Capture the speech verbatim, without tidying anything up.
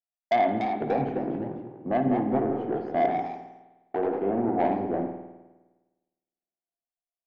And, eventually, men will notice your sense, for the game will once again